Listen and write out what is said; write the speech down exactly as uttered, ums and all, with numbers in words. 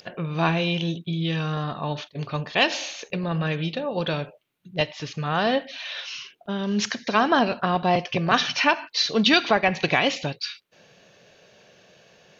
weil ihr auf dem Kongress immer mal wieder oder letztes Mal ähm, Skriptdrama-Arbeit gemacht habt und Jörg war ganz begeistert.